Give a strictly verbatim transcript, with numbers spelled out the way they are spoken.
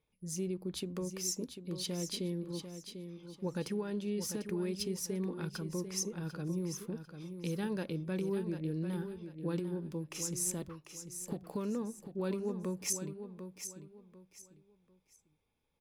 ziri ku kibokisi ekya kyenvu. Wakati wa njuyi ssatu weekyeseemu akabokisi akamyufu era nga ebbali w'ebyo byonna waliwo bokisi ssatu. Ku kkono waliwo bokisi